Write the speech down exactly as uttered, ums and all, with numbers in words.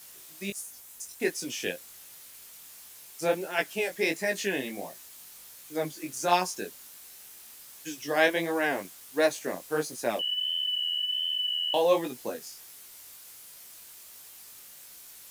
these skits and shit. Because I'm, I can't pay attention anymore. Because I'm exhausted. Just driving around. Restaurant, person's house. All over the place.